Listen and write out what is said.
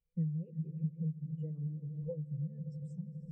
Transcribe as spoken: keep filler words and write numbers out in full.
There may be a contingent of gentlemen with poison arrows or something.